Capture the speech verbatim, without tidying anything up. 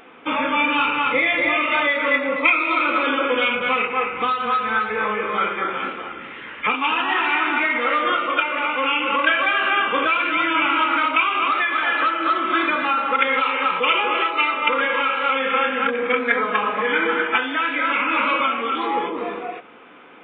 हमारे आम के घरों में खुदा का कुरान खुलेगा, खुदा की नमाज का बाप खुलेगा, तंदुरुस्ती का बाप खुलेगा, दौलत का बाप खुलेगा, परेशानी दूर करने का बाप खुलेगा। अल्लाह की रहमत का नज़ूर